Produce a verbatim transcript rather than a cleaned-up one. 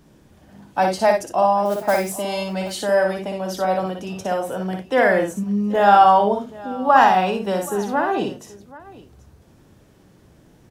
I checked all the pricing, make sure everything was right on the details, and like, there is no way this is right.